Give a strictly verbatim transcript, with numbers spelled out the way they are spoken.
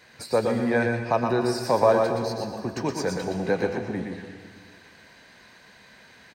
erster Linie Handels-, Verwaltungs- und Kulturzentrum der Republik.